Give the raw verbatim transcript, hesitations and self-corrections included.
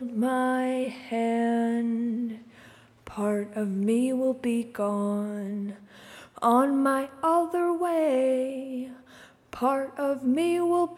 my hand, part of me will be gone. On my other way, part of me will